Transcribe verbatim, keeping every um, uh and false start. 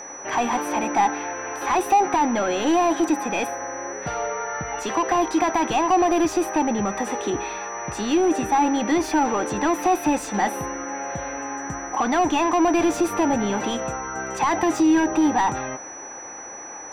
開発された最先端の エーアイ 技術です。自己回帰型言語モデルシステムに基づき、自由自在に文章を自動生成します。この言語モデルシステムにより、チャート ジーオーティー は